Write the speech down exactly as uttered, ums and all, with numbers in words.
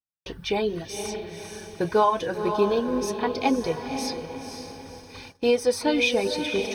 Janus, the god of beginnings and endings. He is associated with